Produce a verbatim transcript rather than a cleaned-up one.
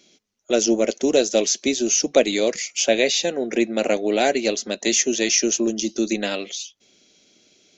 Les obertures dels pisos superiors segueixen un ritme regular i els mateixos eixos longitudinals.